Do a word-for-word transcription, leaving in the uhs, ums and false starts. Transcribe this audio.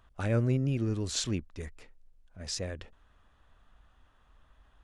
"I only need a little sleep, Dick," I said.